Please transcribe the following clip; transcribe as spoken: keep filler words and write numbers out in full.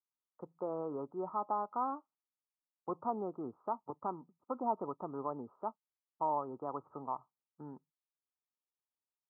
그때 얘기하다가 못한 얘기 있어? 못한 소개하지 못한 물건이 있어? 어 얘기하고 싶은 거. 음.